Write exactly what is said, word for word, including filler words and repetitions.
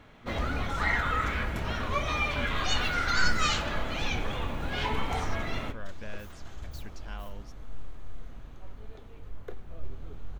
For our beds, extra towels.